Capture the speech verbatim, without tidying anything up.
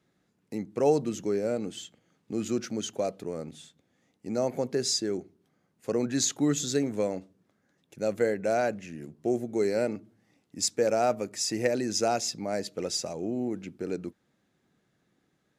em prol dos goianos nos últimos quatro anos. E não aconteceu. Foram discursos em vão, que, na verdade, o povo goiano esperava que se realizasse mais pela saúde, pela educação.